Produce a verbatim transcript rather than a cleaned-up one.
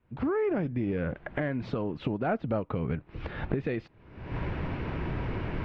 Great idea. And so, so that's about COVID. They say